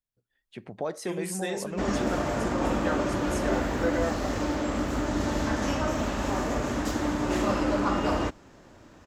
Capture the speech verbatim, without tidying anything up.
Tipo, pode ser o Tem uns mesmo, dez a mesma minutinhos coisa. também que você tá falando de arma espacial. Quando é gravar?